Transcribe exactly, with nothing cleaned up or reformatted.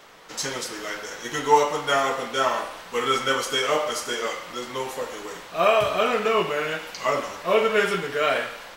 continuously like that. It could go up and down, up and down, but it doesn't never stay up and stay up. There's no fucking way. Uh, I don't know, man. I don't know. All depends on the guy.